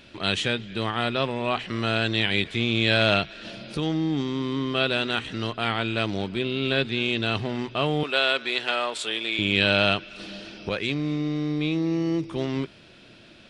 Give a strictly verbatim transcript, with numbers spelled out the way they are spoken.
أشد على الرحمن عتيا ثم لنحن أعلم بالذين هم أولى بها صليا وإن منكم